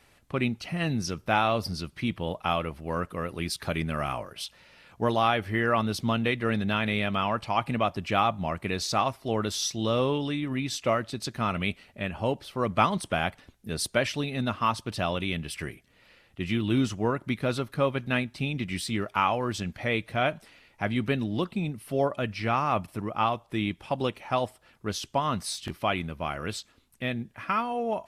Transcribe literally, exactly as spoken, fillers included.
putting tens of thousands of people out of work or at least cutting their hours. We're live here on this Monday during the nine a.m. hour talking about the job market as South Florida slowly restarts its economy and hopes for a bounce back, especially in the hospitality industry. Did you lose work because of covid nineteen? Did you see your hours and pay cut? Have you been looking for a job throughout the public health response to fighting the virus? And how